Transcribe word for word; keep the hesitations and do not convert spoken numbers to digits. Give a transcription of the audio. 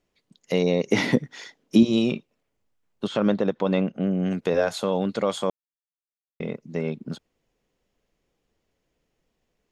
eh, y usualmente le ponen un pedazo, un trozo de, de